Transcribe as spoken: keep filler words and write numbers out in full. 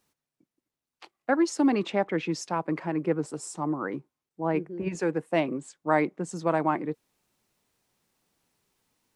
Every so many chapters, you stop and kinda give us a summary, like, Mhm. "These are the things, right? This is what I want you to"